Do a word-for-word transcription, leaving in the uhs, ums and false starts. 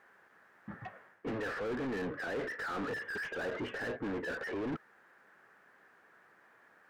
In der folgenden Zeit kam es zu Streitigkeiten mit Athen.